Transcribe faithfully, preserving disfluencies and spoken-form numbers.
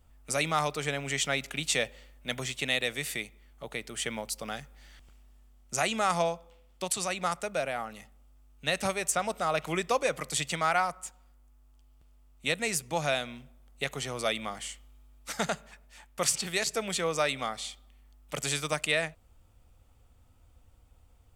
Zajímá ho to, že nemůžeš najít klíče, nebo že ti nejde Wi-Fi. OK, to už je moc, to ne. Zajímá ho to, co zajímá tebe reálně. Ne ta věc samotná, ale kvůli tobě, protože tě má rád. Jednej s Bohem, jakože ho zajímáš. Prostě věř tomu, že ho zajímáš, protože to tak je.